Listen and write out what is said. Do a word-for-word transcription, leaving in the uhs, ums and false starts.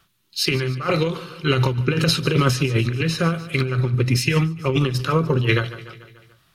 Sin embargo, la completa supremacía inglesa en la competición aún estaba por llegar.